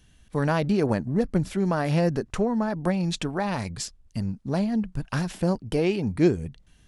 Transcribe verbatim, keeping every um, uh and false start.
For an idea went ripping through my head that tore my brains to rags. And land, but I felt gay and good.